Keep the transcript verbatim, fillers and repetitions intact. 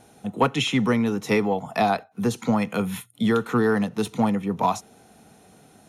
Like, what does she bring to the table at this point of your career and at this point of your Boston?